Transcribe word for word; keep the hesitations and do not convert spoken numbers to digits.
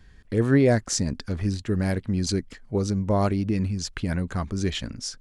Every accent of his dramatic music was embodied in his piano compositions.